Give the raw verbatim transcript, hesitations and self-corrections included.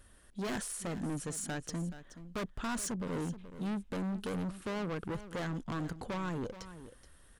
Yes, said Missus Sutton, but possibly you've been getting forward with them on the quiet.